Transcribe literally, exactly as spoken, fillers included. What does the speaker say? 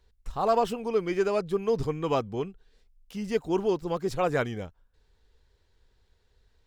থালা-বাসনগুলো মেজে দেওয়ার জন্যও ধন্যবাদ, বোন। কী যে করব তোমাকে ছাড়া জানি না।